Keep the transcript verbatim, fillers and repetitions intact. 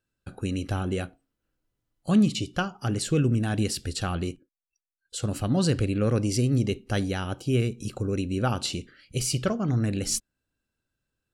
qui in Italia. Ogni città ha le sue luminarie speciali. Sono famose per i loro disegni dettagliati e i colori vivaci e si trovano nelle